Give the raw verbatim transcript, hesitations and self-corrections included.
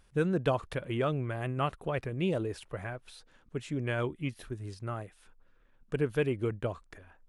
Then the doctor, a young man, not quite a nihilist perhaps, but you know, eats with his knife, but a very good doctor.